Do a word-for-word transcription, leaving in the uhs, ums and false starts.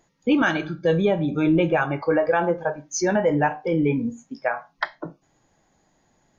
Rimane tuttavia vivo il legame con la grande tradizione dell'arte ellenistica.